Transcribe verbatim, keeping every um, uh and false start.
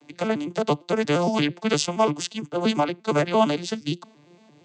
Ikka ning ta doktoritöö uurib, kuidas on valguskimpe võimalik kõverjooneliselt liikuda.